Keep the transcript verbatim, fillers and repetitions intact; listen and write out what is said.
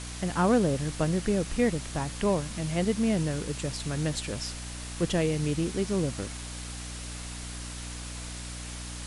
An hour later, Bunderby appeared at the back door and handed me a note addressed to my mistress, which I immediately delivered.